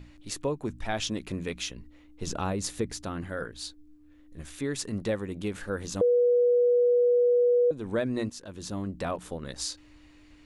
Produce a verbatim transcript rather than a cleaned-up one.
He spoke with passionate conviction, his eyes fixed on hers, in a fierce endeavor to give her his own, the remnants of his own doubtfulness.